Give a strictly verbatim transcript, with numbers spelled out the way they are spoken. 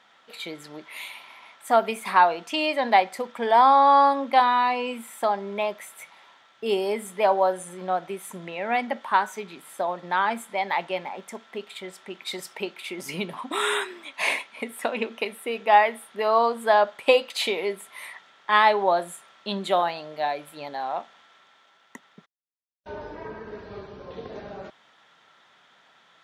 She's weak. So this is how it is, and I took long, guys. So next is there was, you know, this mirror in the passage. It's so nice. Then again, I took pictures, pictures, pictures, you know. So you can see, guys, those are pictures I was enjoying, guys, you know.